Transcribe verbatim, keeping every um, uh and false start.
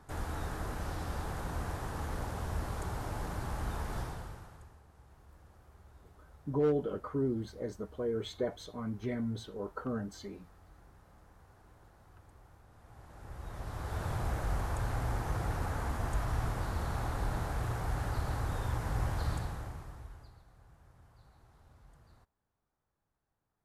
Gold accrues as the player steps on gems or currency.